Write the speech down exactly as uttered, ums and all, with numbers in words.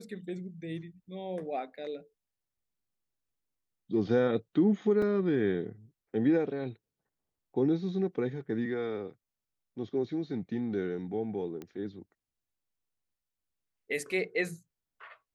que en Facebook Dating. No, guacala. O sea, tú fuera de... En vida real, con eso es una pareja que diga, nos conocimos en Tinder, en Bumble, en Facebook. Es que es,